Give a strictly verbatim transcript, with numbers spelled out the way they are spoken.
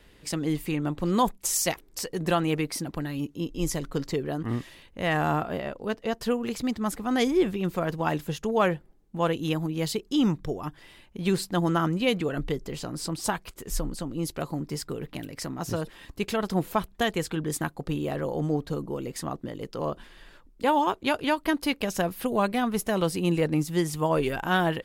liksom i filmen på något sätt dra ner byxorna på den här incelkulturen. Mm. Eh, och jag, jag tror liksom inte man ska vara naiv inför att Wilde förstår vad det är hon ger sig in på. Just när hon anger Jordan Peterson som sagt som, som inspiration till skurken. Liksom. Alltså, det är klart att hon fattar att det skulle bli snack och P R och, och mothugg och liksom allt möjligt. Och ja, jag, jag kan tycka så här, frågan vi ställde oss inledningsvis var ju, är